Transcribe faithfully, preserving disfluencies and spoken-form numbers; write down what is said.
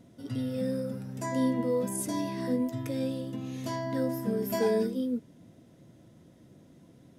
Yêu đi bộ dưới hàng cây đâu vui với